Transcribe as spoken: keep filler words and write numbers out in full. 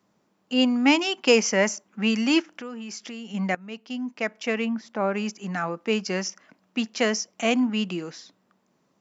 In many cases, we live through history in the making, capturing stories in our pages, pictures, and videos.